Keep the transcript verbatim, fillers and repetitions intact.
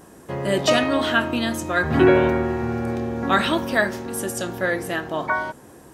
the general happiness of our people. Our healthcare system, for example,